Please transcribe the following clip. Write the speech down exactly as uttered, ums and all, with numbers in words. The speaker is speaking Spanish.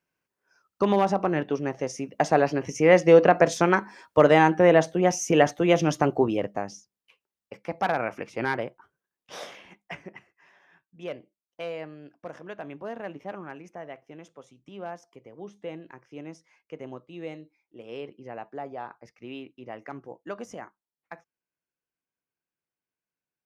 ¿Cómo vas a poner tus necesi o sea, las necesidades de otra persona por delante de las tuyas si las tuyas no están cubiertas? Es que es para reflexionar, ¿eh? Bien, em, por ejemplo, también puedes realizar una lista de acciones positivas que te gusten, acciones que te motiven, leer, ir a la playa, escribir, ir al campo, lo que sea.